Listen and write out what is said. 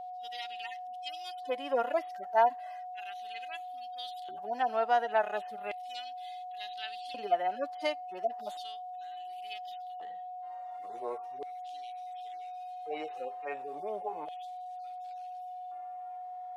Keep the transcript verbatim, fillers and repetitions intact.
de Ávila y que hemos querido rescatar para celebrar juntos la buena nueva de la resurrección tras la vigilia de anoche que da paso a la alegría pascual. Hoy es el domingo más